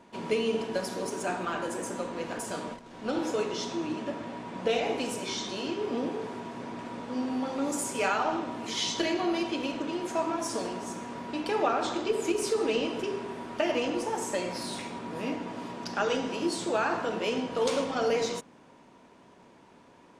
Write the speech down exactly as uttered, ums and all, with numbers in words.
Dentro das Forças Armadas, essa documentação não foi destruída. Deve existir um, um manancial extremamente rico de informações e que eu acho que dificilmente teremos acesso, né? Além disso, há também toda uma legislação